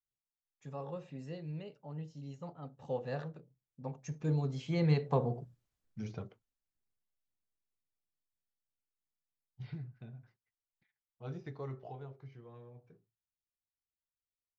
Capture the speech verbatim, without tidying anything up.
Tu vas refuser, mais en utilisant un proverbe. Donc tu peux le modifier, mais pas beaucoup. Juste un peu. Vas-y, c'est quoi le proverbe que tu vas inventer?